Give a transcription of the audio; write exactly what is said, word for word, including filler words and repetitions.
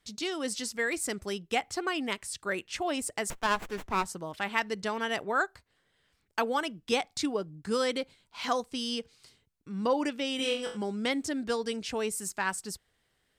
to do is just very simply get to my next great choice as fast as possible. If I had the donut at work, I want to get to a good, healthy, motivating, momentum-building choice as fast as possible.